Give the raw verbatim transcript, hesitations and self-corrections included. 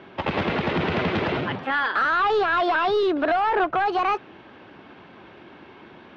अच्छा आई आई आई ब्रो रुको जरा।